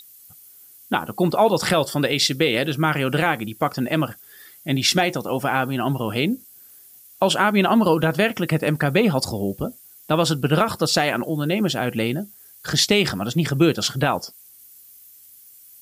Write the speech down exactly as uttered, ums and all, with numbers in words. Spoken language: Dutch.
Nou, er komt al dat geld van de E C B. Hè? Dus Mario Draghi die pakt een emmer en die smijt dat over A B N AMRO heen. Als A B N AMRO daadwerkelijk het M K B had geholpen, dan was het bedrag dat zij aan ondernemers uitlenen gestegen. Maar dat is niet gebeurd, dat is gedaald.